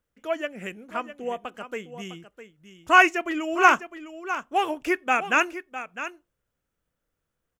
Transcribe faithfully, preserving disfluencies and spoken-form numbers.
ก็ยังเห็นทำตัวปกติดีใครจะไปรู้ล่ะว่าเขาคิดแบบนั้นคิดแบบนั้น